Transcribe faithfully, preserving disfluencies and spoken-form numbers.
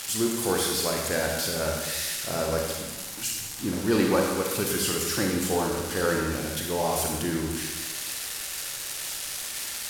Loop courses like that, uh, uh, like, you know, really what, what Cliff is sort of training for and preparing uh, to go off and do.